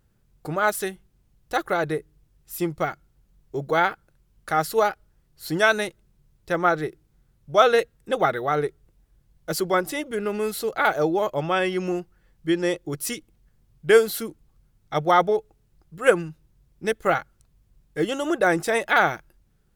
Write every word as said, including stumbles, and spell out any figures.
Kumase, Takrade, Simpa, Ogwa, Kaswa, Sunyane, Temade, Bole ne Warewale. Asubonten binom nso a ɛwɔ ɔman yi mu bi ne Oti, Densu, Aboabo, Brem ne Pra. Eyinom da nkyɛn a